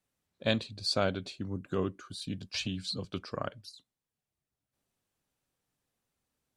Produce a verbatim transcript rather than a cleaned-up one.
And he decided he would go to see the chiefs of the tribes.